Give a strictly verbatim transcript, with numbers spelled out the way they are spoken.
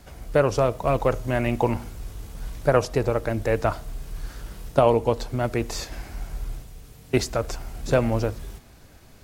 perusalgoritmia, niin kuin perustietorakenteita, taulukot, mapit, listat, semmoiset.